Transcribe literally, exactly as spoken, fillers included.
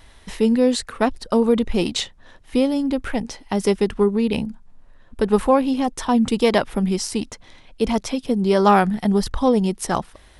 Fingers crept over the page, feeling the print as if it were reading. But before he had time to get up from his seat, it had taken the alarm and was pulling itself